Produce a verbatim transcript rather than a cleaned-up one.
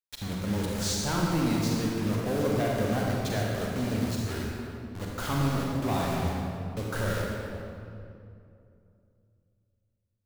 And the most astounding incident in the whole of that dramatic chapter of human history, the coming of flying, occurred.